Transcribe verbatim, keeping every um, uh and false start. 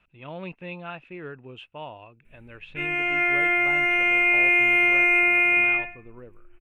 The only thing I feared was fog, and there seemed to be great banks of it off in the direction of the mouth of the river.